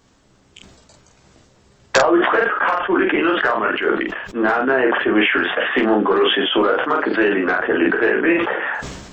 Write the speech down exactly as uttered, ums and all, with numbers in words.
დავიწყეთ ქართული კინოს გამარჯვებით. ნანა ექვთიმიშვილის, სიმონ გროსის სურათმა გრძელი ნათელი დღეები